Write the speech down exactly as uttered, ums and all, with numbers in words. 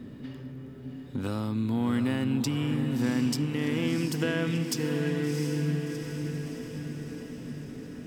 The morn and eve and named them day.